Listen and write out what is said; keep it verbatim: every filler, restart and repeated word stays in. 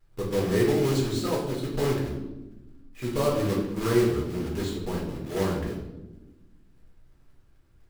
But though Mabel was herself disappointed, she thought he looked graver than the disappointment warranted.